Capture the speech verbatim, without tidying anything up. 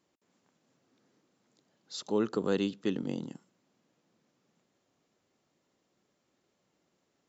сколько варить пельмени